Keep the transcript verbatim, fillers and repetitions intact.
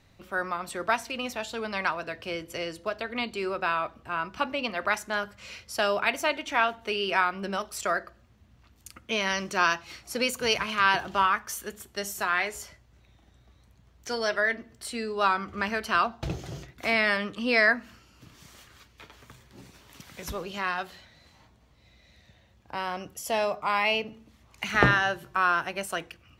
for moms who are breastfeeding, especially when they're not with their kids, is what they're going to do about um, pumping in their breast milk. So I decided to try out the, um, the Milk Stork. And uh, so basically I had a box that's this size delivered to um, my hotel. And here is what we have. Um, so I have, uh, I guess like